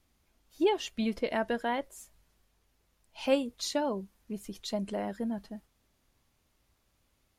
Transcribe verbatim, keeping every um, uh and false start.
Hier spielte er bereits „Hey Joe“, wie sich Chandler erinnerte.